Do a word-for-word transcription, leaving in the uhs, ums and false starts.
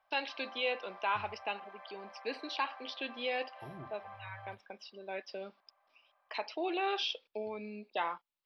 dann studiert und da habe ich dann Religionswissenschaften studiert. Oh. Da sind ja ganz, ganz viele Leute katholisch und ja,